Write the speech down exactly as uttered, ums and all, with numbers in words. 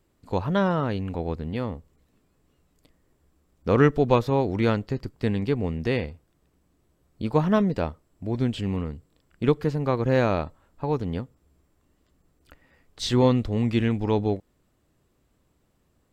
그거 하나인 거거든요. 너를 뽑아서 우리한테 득되는 게 뭔데? 이거 하나입니다. 모든 질문은. 이렇게 생각을 해야 하거든요. 지원 동기를 물어보고